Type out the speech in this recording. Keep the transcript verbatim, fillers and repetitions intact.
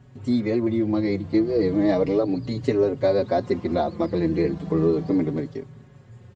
தி வேல்வடிவமாக இருக்கிறது. அவரெல்லாம் முக்தி செல்வதற்காக காத்திருக்கின்ற ஆத்மாக்கள் என்று எடுத்துக்கொள்வதற்கும் இடமிருக்கிறது.